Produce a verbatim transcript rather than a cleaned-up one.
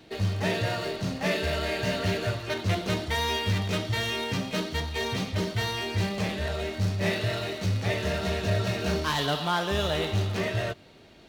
Hey Lily, hey Lily, Lily Lou. Hey Lily, hey Lily, hey Lily Lou. I love my Lily.